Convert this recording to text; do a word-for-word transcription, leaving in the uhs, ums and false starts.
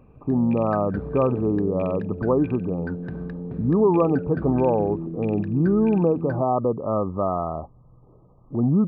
in uh, the start of the uh, the Blazer game, you were running pick and rolls, and you make a habit of uh, when you